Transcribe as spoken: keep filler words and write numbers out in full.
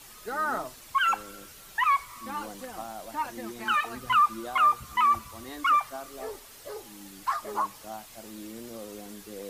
Girl. Y bueno, va, va a estar bien con estas actividades, también ponencias, charlas, y bueno, se va a estar viviendo durante